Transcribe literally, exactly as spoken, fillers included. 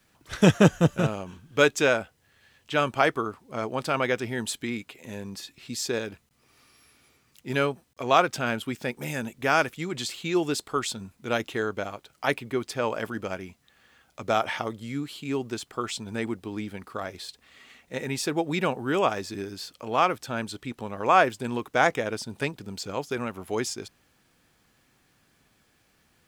um, but uh, John Piper, uh, one time I got to hear him speak, and he said, you know, a lot of times we think, man, God, if you would just heal this person that I care about, I could go tell everybody about how you healed this person and they would believe in Christ. And he said, what we don't realize is a lot of times the people in our lives then look back at us and think to themselves, they don't ever voice this,